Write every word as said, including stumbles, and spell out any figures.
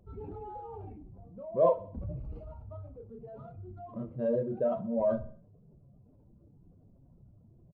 Well, okay, we got more.